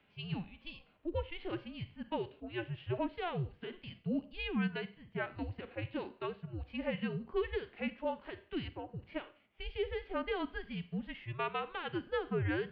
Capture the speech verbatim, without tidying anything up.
情有余悸。不过徐小新也自曝，同样是十号下午三点多，也有人来自家楼下拍照，当时母亲还忍无可忍开窗和对方互呛。C 先生强调自己不是徐妈妈骂的那个人，